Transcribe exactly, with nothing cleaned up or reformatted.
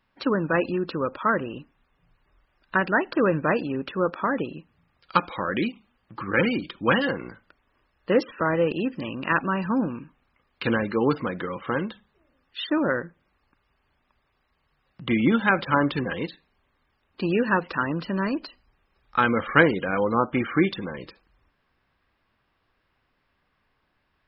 To invite you to a party. I'd like to invite you to a party. A party? Great. When? This Friday evening at my home. Can I go with my girlfriend? Sure. Do you have time tonight? Do you have time tonight? I'm afraid I will not be free tonight.